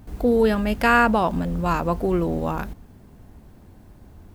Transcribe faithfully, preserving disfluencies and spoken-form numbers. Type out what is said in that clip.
กูยังไม่กล้าบอกมันว่าว่ากูรู้อะ